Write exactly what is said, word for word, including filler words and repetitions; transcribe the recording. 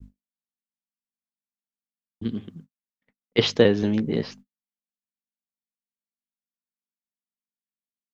قشطة يا زميلي، قشطة.